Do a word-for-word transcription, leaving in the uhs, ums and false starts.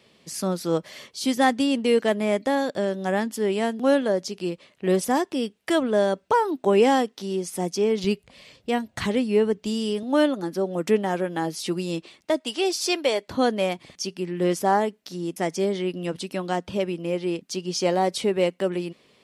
so so Shuzadi in the Canada, Naranzu Yan Wella Jiki, Lusaki, Gubla, Bangoyaki, Saje, Yang Kari Yuvati, Wellanzo, Modernarana, Shui, that the Shimbe Tone, Jiki Lusaki, Saje, Yobjikonga, Tabineri, Jiki Shella, Chube, Goblin.